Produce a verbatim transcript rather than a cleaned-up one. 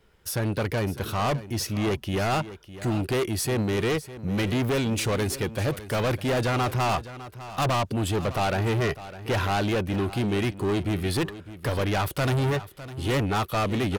Centre کا انتخاب اس لیے کیا کیونکہ اسے میرے میڈیویل انشورنس کے تحت کور کیا جانا تھا۔ اب آپ مجھے بتا رہے ہیں کہ حالیہ دنوں کی میری کوئی بھی وزٹ کور یافتہ نہیں ہے۔ یہ ناقابل